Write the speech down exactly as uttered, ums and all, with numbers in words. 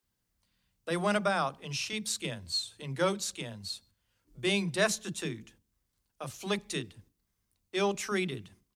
They went about in sheepskins, in goatskins, being destitute, afflicted, ill-treated,